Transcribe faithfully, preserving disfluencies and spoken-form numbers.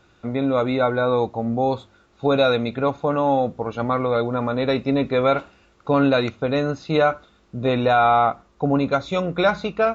también lo había hablado con vos fuera de micrófono, por llamarlo de alguna manera, y tiene que ver con la diferencia de la comunicación clásica